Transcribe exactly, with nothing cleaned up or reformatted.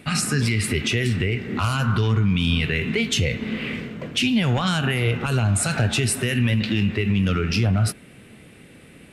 Astăzi este cel de adormire. De ce? Cine oare a lansat acest termen în terminologia noastră?